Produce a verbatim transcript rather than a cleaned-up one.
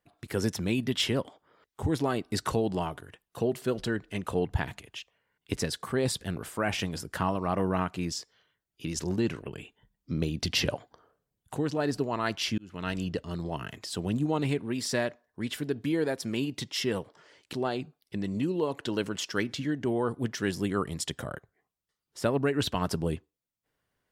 because it's made to chill. Coors Light is cold lagered, cold filtered, and cold packaged. It's as crisp and refreshing as the Colorado Rockies. It is literally made to chill. Coors Light is the one I choose when I need to unwind. So when you want to hit reset, reach for the beer that's made to chill. Light in the new look delivered straight to your door with Drizzly or Instacart. Celebrate responsibly.